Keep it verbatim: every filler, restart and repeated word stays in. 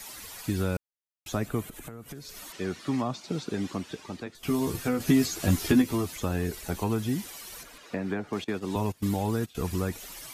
He's a psychotherapist. He has two masters in cont contextual therapies and clinical psy psychology, and therefore she has a lot of knowledge of like